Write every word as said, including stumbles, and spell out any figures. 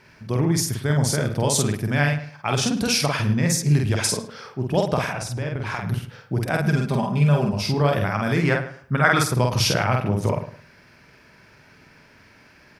ضروري استخدام وسائل التواصل الاجتماعي علشان تشرح للناس اللي بيحصل وتوضح أسباب الحجر وتقدم الطمأنينة والمشورة العملية من أجل استباق الشائعات والذعر.